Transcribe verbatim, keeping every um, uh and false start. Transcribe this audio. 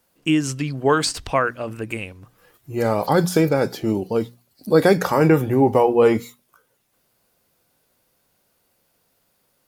is the worst part of the game. Yeah, I'd say that too. Like, like I kind of knew about like